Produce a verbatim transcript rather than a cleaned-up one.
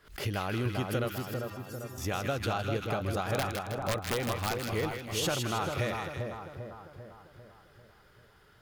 کھلاڑیوں کی طرف زیادہ جارحیت کا مظاہرہ اور بے مہار کھیل شرمناک ہے۔